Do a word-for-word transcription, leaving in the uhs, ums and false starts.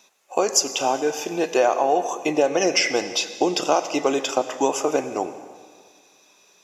Heutzutage findet er auch in der Management- und Ratgeberliteratur Verwendung.